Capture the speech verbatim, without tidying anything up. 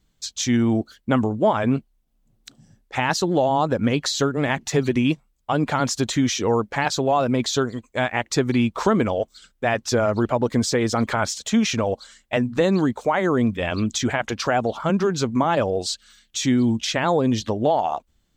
to, number one, pass a law that makes certain activity unconstitutional, or pass a law that makes certain uh, activity criminal that uh, Republicans say is unconstitutional, and then requiring them to have to travel hundreds of miles to challenge the law.